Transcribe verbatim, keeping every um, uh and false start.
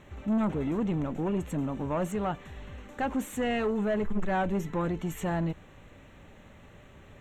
Mnogo ljudi, mnogo ulica, mnogo vozila. Kako se u velikom gradu izboriti sa ne...